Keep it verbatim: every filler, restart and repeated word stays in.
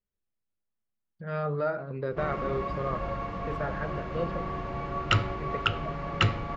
آه لا، ده تعب أوي بصراحة. تسعة لحد حداشر، أنت كده